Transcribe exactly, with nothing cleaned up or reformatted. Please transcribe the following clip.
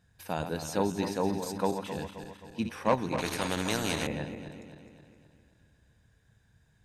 Father sold this old sculpture, he'd probably become a millionaire.